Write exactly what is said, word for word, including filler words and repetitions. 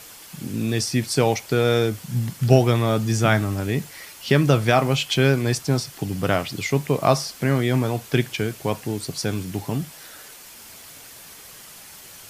не си все още бога на дизайна, нали? Хем да вярваш, че наистина се подобряваш. Защото аз, примерно, имам едно трикче, когато съвсем сдухам.